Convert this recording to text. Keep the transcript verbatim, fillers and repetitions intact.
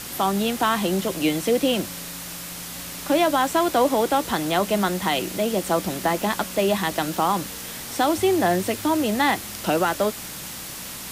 放煙花慶祝元宵添。佢又話收到好多朋友嘅問題，呢日就同大家 update 一下近況。首先糧食方面呢，佢話都